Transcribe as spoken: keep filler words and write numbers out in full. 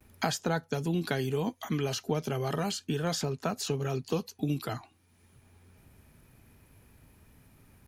Es tracta d'un cairó amb les quatre barres i ressaltat sobre el tot un ca.